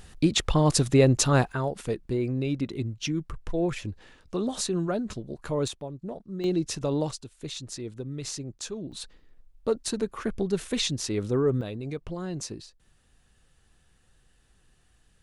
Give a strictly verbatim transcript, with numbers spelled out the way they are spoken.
each part of the entire outfit being needed in due proportion, the loss in rental will correspond not merely to the lost efficiency of the missing tools, but to the crippled efficiency of the remaining appliances.